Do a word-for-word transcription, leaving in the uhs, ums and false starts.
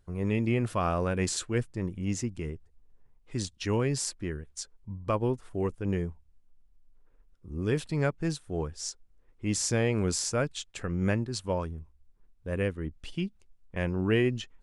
an Indian file at a swift and easy gait, his joyous spirits bubbled forth anew. Lifting up his voice, he sang with such tremendous volume that every peak and ridge